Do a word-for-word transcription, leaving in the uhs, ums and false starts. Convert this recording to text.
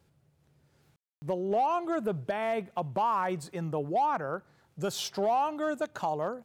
The longer the bag abides in the water, the stronger the color